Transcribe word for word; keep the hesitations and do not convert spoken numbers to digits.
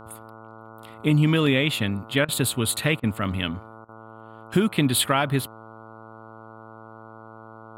In humiliation, justice was taken from him. Who can describe his